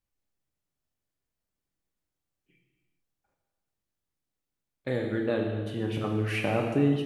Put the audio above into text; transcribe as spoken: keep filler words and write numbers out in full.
É verdade, a gente achava meio chato e